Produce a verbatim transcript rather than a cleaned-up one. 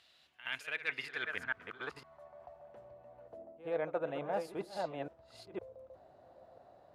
and select the digital pin. Here enter the name as switch.